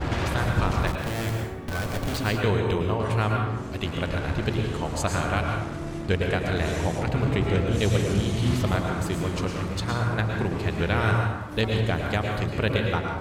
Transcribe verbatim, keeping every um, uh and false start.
สร้างบาดแผลใช้โดยโดนัลด์ทรัมป์อดีตประธานาธิบดีของสหรัฐโดยในการแถลงของรัฐมนตรีเบอร์นีในวันนี้ที่สมาคมสื่อมวลชนแห่งชาติณกรุงแคนเบอร์ราได้มีการย้ำถึงประเด็นหลัก